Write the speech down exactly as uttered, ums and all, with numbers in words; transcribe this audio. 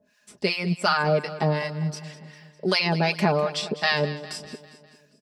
stay inside and lay on my couch and